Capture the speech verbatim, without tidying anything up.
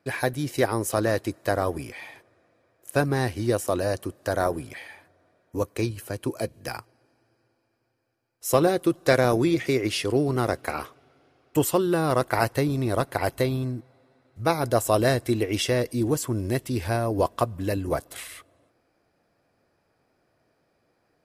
الحديث عن صلاة التراويح. فما هي صلاة التراويح وكيف تؤدى؟ صلاة التراويح عشرون ركعة، تصلى ركعتين ركعتين بعد صلاة العشاء وسنتها وقبل الوتر.